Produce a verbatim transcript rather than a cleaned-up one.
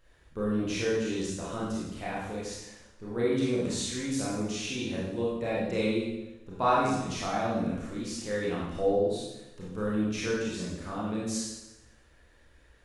Burning churches, the hunted Catholics, the raging of the streets on which she had looked that day, the bodies of the child and the priest carried on poles, the burning churches and convents.